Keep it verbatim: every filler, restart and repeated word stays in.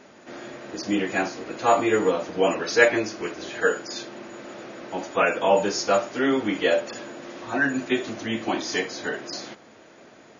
This meter cancels with the top meter. We're left with one over seconds with the hertz. Multiply all this stuff through, we get one hundred fifty-three point six hertz.